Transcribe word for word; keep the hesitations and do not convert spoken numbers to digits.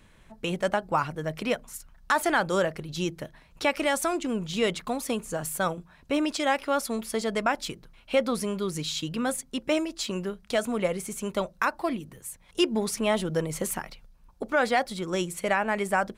a perda da guarda da criança. A senadora acredita que a criação de um dia de conscientização permitirá que o assunto seja debatido, reduzindo os estigmas e permitindo que as mulheres se sintam acolhidas e busquem a ajuda necessária. O projeto de lei será analisado